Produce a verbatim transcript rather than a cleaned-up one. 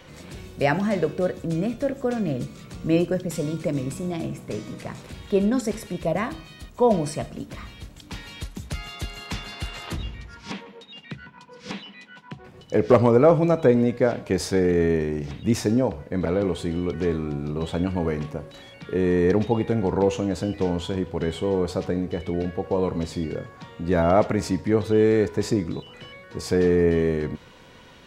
Veamos al doctor Néstor Coronel, médico especialista en medicina estética, quien nos explicará cómo se aplica. El plasmodelado es una técnica que se diseñó en de los, siglos, de los años noventa. Eh, era un poquito engorroso en ese entonces y por eso esa técnica estuvo un poco adormecida. Ya a principios de este siglo se